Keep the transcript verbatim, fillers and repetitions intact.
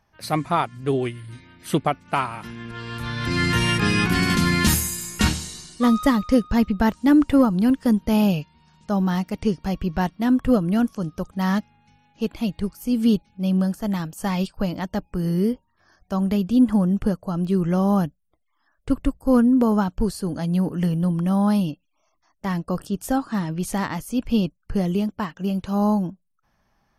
สัมภาษณ์โดยสุภัตตาหลังจากถึกภัยพิบัติน้ำท่วมย้อนเกินแตกต่อมาก็ถึกภัยพิบัติน้ำท่วมย้อนฝนตกหนักเฮ็ดให้ทุกชีวิตในเมืองสนามไซแขวงอัตตปือต้องได้ดิ้นหนเพื่อความอยู่รอดทุกๆคนบ่ว่าผู้สูงอายุหรือหนุ่มน้อยต่างก็คิดซอกหาวิชาอาชีพเฮ็ดเพื่อเลี้ยงปากเลี้ยงท้อง